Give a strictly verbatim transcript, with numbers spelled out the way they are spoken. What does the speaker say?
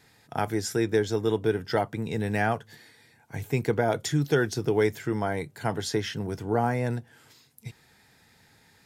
Obviously, there's a little bit of dropping in and out. I think about two-thirds of the way through my conversation with Ryan,